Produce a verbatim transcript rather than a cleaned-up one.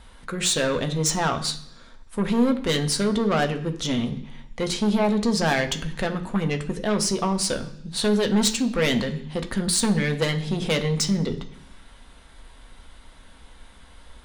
Crusoe at his house, for he had been so delighted with Jane that he had a desire to become acquainted with Elsie also, so that Mister Brandon had come sooner than he had intended.